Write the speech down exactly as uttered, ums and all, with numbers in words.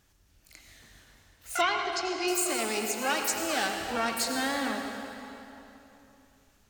Find the T V series right here, right now.